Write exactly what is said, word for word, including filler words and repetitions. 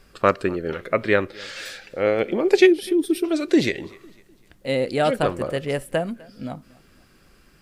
otwarty, nie wiem jak Adrian. I mam nadzieję, że się usłyszymy za tydzień. Ja otwarty też jestem. No.